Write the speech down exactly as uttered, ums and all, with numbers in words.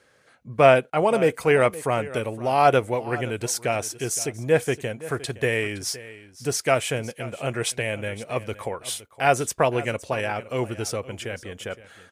But I want to make clear up front that a lot of what we're going to discuss is significant for today's discussion and understanding of the course, as it's probably going to play out over this Open Championship.